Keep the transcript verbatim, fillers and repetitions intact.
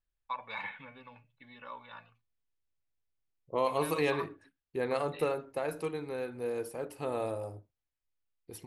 حرب يعني ما بينهم كبيرة أوي يعني. اه، قصدي بالنسبة بصراحة. يعني يعني انت إيه؟ انت عايز تقول ان ان ساعتها اسمه